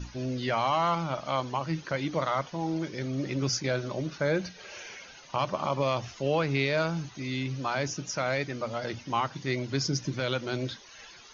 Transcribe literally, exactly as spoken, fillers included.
Ja, äh, mache ich K I-Beratung im industriellen Umfeld, habe aber vorher die meiste Zeit im Bereich Marketing, Business Development